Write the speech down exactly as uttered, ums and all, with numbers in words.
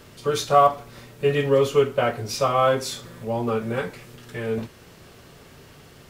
Spruce top, Indian rosewood back and sides, walnut neck, and